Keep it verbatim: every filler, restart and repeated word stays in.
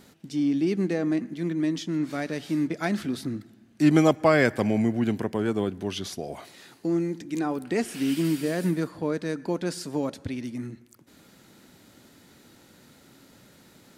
die Leben der jungen Menschen weiterhin beeinflussen. Именно поэтому мы будем проповедовать Божье Слово. Und genau deswegen werden wir heute Gottes Wort predigen.